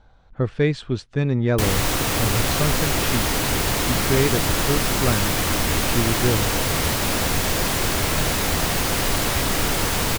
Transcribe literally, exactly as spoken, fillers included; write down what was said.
Her face was thin and yellow, and her sunken cheeks betrayed at the first glance she was ill.